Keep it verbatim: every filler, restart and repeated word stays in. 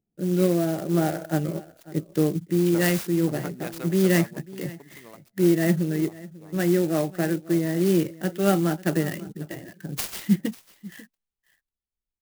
運動は、まあ、あの、えっと、B ライフヨガやから、B ライフだっけ ?B ライフの、まあ、ヨガを軽くやり、あとは、まあ、食べないみたいな感じ。